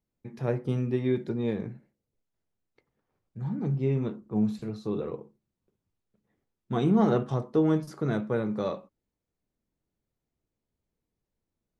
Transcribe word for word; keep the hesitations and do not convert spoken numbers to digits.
最近で言うとね、何のゲームが面白そうだろう。まあ今だパッと思いつくのはやっぱりなんか、